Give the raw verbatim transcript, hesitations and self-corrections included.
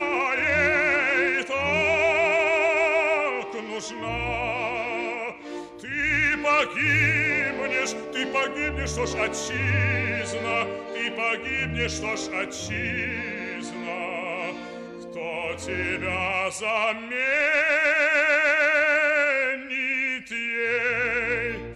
Ей так нужна. Ты погибнешь, ты погибнешь, что ж отчизна, ты погибнешь, что ж отчизна. Кто тебя заменит?